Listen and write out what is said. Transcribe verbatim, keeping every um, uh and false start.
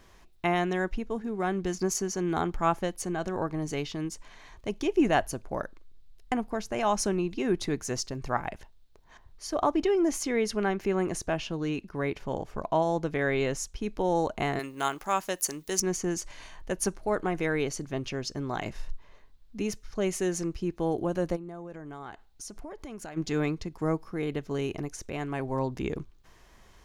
And there are people who run businesses and nonprofits and other organizations that give you that support. And of course, they also need you to exist and thrive. So I'll be doing this series when I'm feeling especially grateful for all the various people and nonprofits and businesses that support my various adventures in life. These places and people, whether they know it or not, support things I'm doing to grow creatively and expand my worldview.